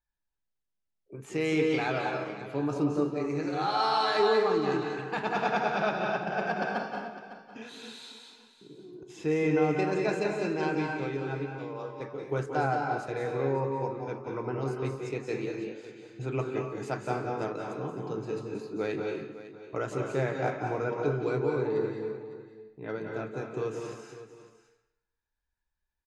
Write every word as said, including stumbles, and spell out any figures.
Sí, claro, te fumas un toque y dices, ¡ay, voy mañana! Sí, no, tienes que hacerte un hábito y un hábito te cu- cuesta a tu cerebro por, eh, por lo menos veintisiete días. Eso es lo que exactamente tardas, ¿no? Entonces, pues, güey, ahora sí que a- a morderte un huevo y, y aventarte tus...